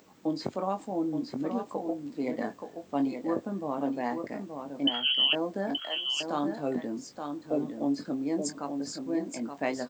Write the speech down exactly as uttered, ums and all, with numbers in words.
Ons vra vir onmiddellike optrede van die openbare werke en gewilde instandhouding om ons gemeenskap skoon en veilig